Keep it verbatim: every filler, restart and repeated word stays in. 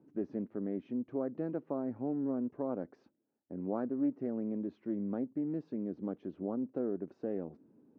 this information to identify home run products and why the retailing industry might be missing as much as one-third of sales.